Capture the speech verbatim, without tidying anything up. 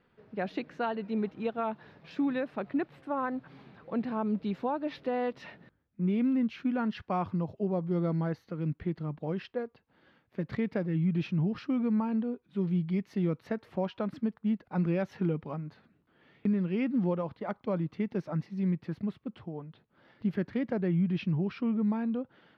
ja, Schicksale, die mit ihrer Schule verknüpft waren, und haben die vorgestellt. Neben den Schülern sprachen noch Oberbürgermeisterin Petra Breustedt, Vertreter der jüdischen Hochschulgemeinde sowie G C J Z-Vorstandsmitglied Andreas Hillebrand. In den Reden wurde auch die Aktualität des Antisemitismus betont. Die Vertreter der jüdischen Hochschulgemeinde